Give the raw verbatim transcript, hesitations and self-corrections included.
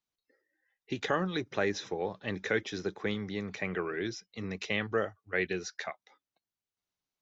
He currently plays for and coaches the Queanbeyan Kangaroos in the Canberra Raiders Cup.